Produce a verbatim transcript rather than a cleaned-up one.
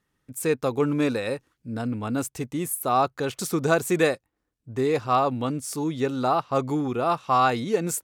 ಚಿಕಿತ್ಸೆ ತಗೊಂಡ್ಮೇಲೆ ನನ್ ಮನಸ್ಥಿತಿ ಸಾಕಷ್ಟ್ ಸುಧಾರ್ಸಿದೆ, ದೇಹ, ಮನ್ಸು ಎಲ್ಲ ಹಗೂರ, ಹಾಯಿ ಅನ್ಸ್ತ್.